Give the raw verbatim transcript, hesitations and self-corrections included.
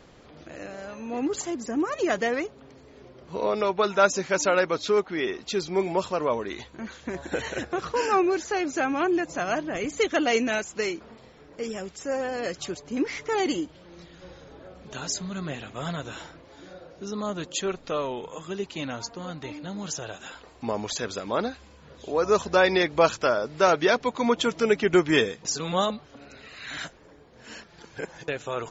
مامور صاحب زمان یادوي؟ هو نو بل داسې ښه سړی به څوک وي چې زموږ مخ ور واوړي. خو مامور صاحب زمان له سهار راهیسې غلی ناست دی، یو څه چورتي ښکاري. دا څومره مهربانه ده، زما د چرت او غلي کېناستو اندېښنه هم ورسره ده. مامور صاحب زمانه و د خدای نیک بخته، دا بیا په کومو چرتونو کې ډوبې؟ زما فاروق